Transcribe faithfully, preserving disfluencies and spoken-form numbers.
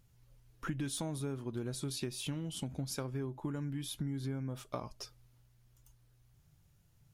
Plus de cent œuvres de l'association sont conservées au Columbus Museum of Art.